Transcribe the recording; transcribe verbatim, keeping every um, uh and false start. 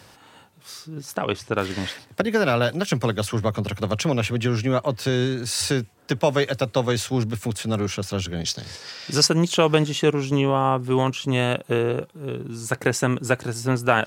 stałej Straży Granicznej. Panie generale, na czym polega służba kontraktowa? Czym ona się będzie różniła od y, typowej, etatowej służby funkcjonariusza Straży Granicznej? Zasadniczo będzie się różniła wyłącznie y, y, z zakresem, zakresem zda-